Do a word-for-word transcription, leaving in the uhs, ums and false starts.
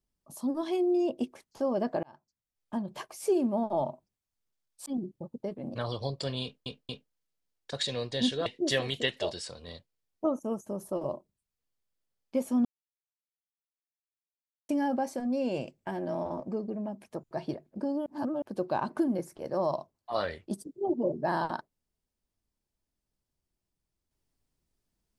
その辺に行くと、だから、あの、タクシーも、シーホテルに。なるほど。本当に、いいタクシーの運転うん、手がエッジをそうそう見てってことですよね。そう。そうそうそうそう。で、その違う場所に、あの、Google マップとかひら、Google マップとか開くんですけど、はい。位置情報が